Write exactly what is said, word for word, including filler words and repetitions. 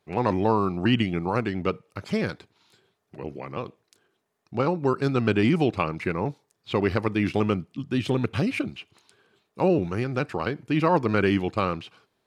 I want to learn reading and writing, but I can't. Well, why not? Well, we're in the medieval times, you know, so we have these limit these limitations. Oh, man, that's right. These are the medieval times.